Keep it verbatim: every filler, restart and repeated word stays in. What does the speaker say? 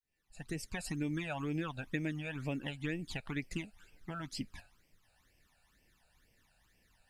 Cette espèce est nommée en l'honneur de Emanuel von Haygen qui a collecté l'holotype.